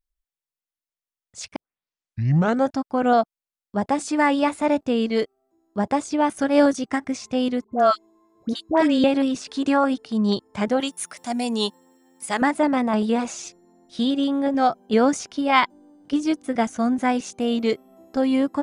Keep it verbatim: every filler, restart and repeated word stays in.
しか今のところ、私は癒されている。私はそれを自覚していると、きっと言える意識領域にたどり着くために、様々な癒し、ヒーリングの様式や技術が存在しているというこ